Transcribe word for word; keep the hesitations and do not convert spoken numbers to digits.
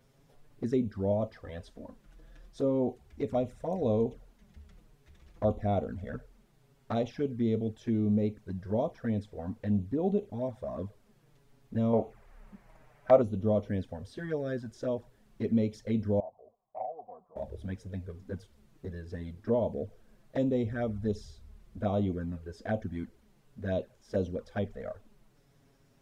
is a draw transform. So if I follow our pattern here, I should be able to make the draw transform and build it off of. Now, how does the draw transform serialize itself? It makes a drawable. All of our drawables makes it think of that's it is a drawable, and they have this value in this attribute that says what type they are.